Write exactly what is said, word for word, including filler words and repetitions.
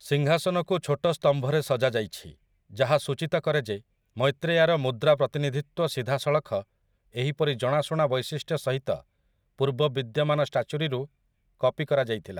ସିଂହାସନକୁ ଛୋଟ ସ୍ତମ୍ଭରେ ସଜାଯାଇଛି, ଯାହା ସୂଚିତ କରେ ଯେ ମୈତ୍ରେୟାର ମୁଦ୍ରା ପ୍ରତିନିଧିତ୍ୱ ସିଧାସଳଖ ଏହିପରି ଜଣାଶୁଣା ବୈଶିଷ୍ଟ୍ୟ ସହିତ ପୂର୍ବ ବିଦ୍ୟମାନ ଷ୍ଟାଚୁରୀରୁ କପି କରାଯାଇଥିଲା ।